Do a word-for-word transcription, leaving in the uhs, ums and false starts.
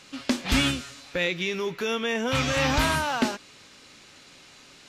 Me pegue no Kamehameha.